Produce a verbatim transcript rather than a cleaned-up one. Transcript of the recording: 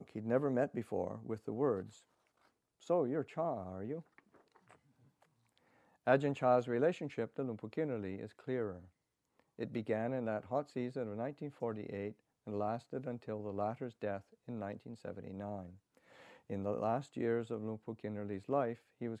he'd never met before, with the words, "So you're Cha, are you?" Ajahn Chah's relationship to Luang Por Khinali is clearer. It began in that hot season of nineteen forty-eight and lasted until the latter's death in nineteen seventy-nine. In the last years of Luang Por Khinali's life, he was